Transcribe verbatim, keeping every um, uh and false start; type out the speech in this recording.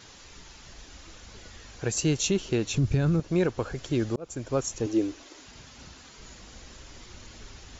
Россия-Чехия, чемпионат мира по хоккею двадцать двадцать один.